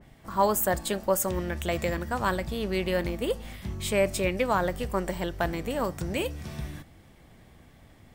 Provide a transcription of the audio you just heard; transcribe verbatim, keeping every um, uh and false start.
House searching కోసం ఉన్నట్లయితే కనుక వాళ్ళకి ఈ వీడియో అనేది షేర్ చేయండి, వాళ్ళకి కొంత హెల్ప్ అనేది అవుతుంది.